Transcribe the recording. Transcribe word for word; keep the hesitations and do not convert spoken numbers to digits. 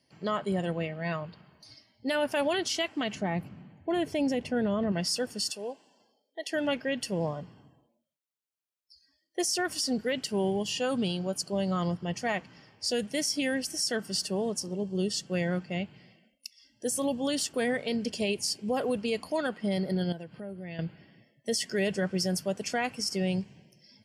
not the other way around. Now, if I want to check my track, one of the things I turn on are my surface tool. I turn my grid tool on. This surface and grid tool will show me what's going on with my track. So this here is the surface tool. It's a little blue square, okay? This little blue square indicates what would be a corner pin in another program. This grid represents what the track is doing.